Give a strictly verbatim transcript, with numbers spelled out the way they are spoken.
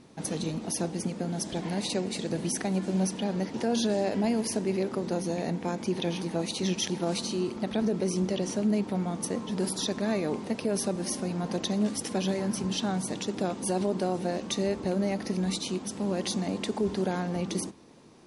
Na co dzień osoby z niepełnosprawnością, środowiska niepełnosprawnych. To, że mają w sobie wielką dozę empatii, wrażliwości, życzliwości, naprawdę bezinteresownej pomocy, że dostrzegają takie osoby w swoim otoczeniu, stwarzając im szanse, czy to zawodowe, czy pełnej aktywności społecznej, czy kulturalnej, czy